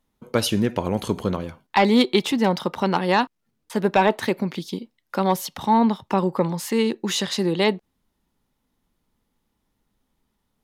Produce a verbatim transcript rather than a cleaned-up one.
passionné par l'entrepreneuriat. Allier études et entrepreneuriat, ça peut paraître très compliqué. Comment s'y prendre, par où commencer, où chercher de l'aide.